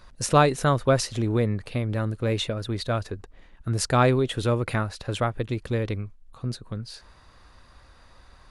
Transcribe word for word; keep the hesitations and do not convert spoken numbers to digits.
A slight southwesterly wind came down the glacier as we started, and the sky, which was overcast, has rapidly cleared in consequence.